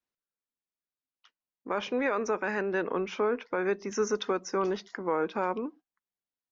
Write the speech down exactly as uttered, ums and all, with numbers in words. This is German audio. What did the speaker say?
Waschen wir unsere Hände in Unschuld, weil wir diese Situation nicht gewollt haben?